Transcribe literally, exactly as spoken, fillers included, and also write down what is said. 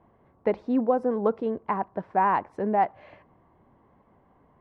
that he wasn't looking at the facts, and that